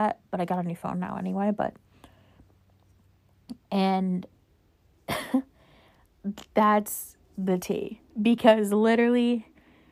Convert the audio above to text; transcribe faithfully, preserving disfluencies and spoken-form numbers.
but I got a new phone now anyway, but, and that's the tea, because literally,